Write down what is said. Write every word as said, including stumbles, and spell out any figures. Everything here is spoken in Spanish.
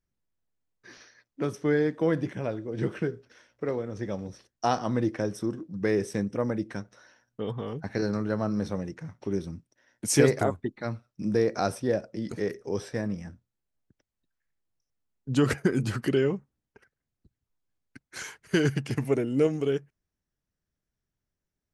Nos puede como indicar algo, yo creo. Pero bueno, sigamos. A, América del Sur. B, Centroamérica. Ajá. Acá ya no lo llaman Mesoamérica, curioso. C, Cierto. África. D, Asia y E, Oceanía. Yo, yo creo que por el nombre